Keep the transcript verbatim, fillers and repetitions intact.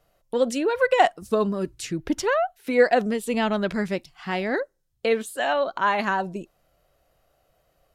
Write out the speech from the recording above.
Well, do you ever get FOMO-tupita? Fear of missing out on the perfect hire? If so, I have the